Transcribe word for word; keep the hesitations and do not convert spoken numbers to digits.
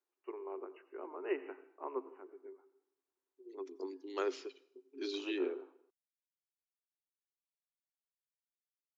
durumlardan çıkıyor ama neyse. Anladın sen dediğimi. Anladım maalesef. Üzücü ya.